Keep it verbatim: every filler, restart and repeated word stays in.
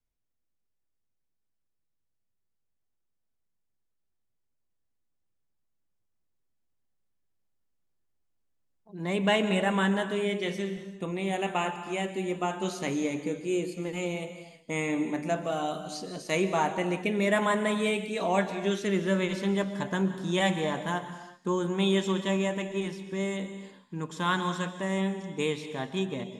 नहीं भाई, मेरा मानना तो ये, जैसे तुमने ये वाला बात किया तो ये बात तो सही है, क्योंकि इसमें ए, मतलब अ, स- सही बात है। लेकिन मेरा मानना ये है कि और चीज़ों से रिजर्वेशन जब खत्म किया गया था तो उसमें ये सोचा गया था कि इस पे नुकसान हो सकता है देश का, ठीक है।